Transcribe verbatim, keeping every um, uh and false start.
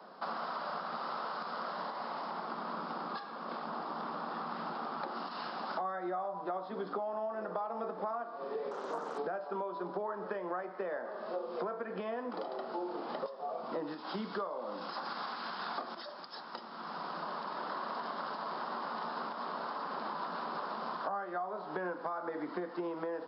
Alright, y'all. Y'all see what's going on in the bottom of the pot? That's the most important thing right there. Flip it again and just keep going. Alright, y'all. This has been in the pot maybe fifteen minutes.